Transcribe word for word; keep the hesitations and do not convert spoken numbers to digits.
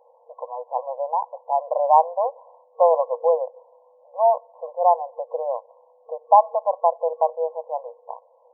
que como dice Almudena, está enredando todo lo que puede. Yo, sinceramente, creo que tanto por parte del Partido Socialista